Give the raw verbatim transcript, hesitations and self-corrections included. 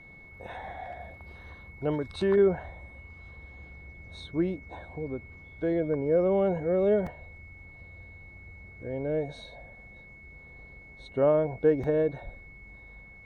Number two, sweet, a little bit bigger than the other one earlier. Very nice. Strong, big head.